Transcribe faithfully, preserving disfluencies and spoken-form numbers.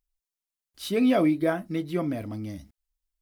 Chieng' yawiga ne ji omer mang'eny.